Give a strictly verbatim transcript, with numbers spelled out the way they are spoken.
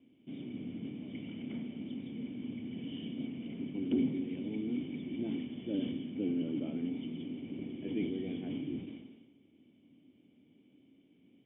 Doesn't really bother me. I think we're gonna have to